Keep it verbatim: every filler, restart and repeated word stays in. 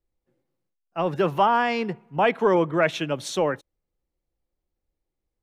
of divine microaggression of sorts.